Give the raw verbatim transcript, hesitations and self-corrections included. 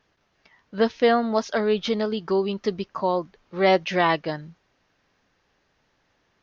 The film was originally going to be called "Red Dragon".